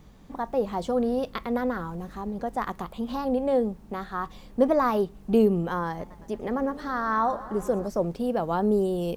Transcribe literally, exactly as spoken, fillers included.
ปกติค่ะช่วงนี้หน้าหนาวนะคะมันก็จะอากาศแห้งๆนิดนึงนะคะไม่เป็นไรดื่มจิบน้ำมันมะพร้าวหรือส่วนผสมที่แบบว่ามี